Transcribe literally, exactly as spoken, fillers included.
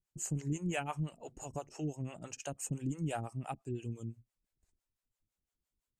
von linearen Operatoren anstatt von linearen Abbildungen.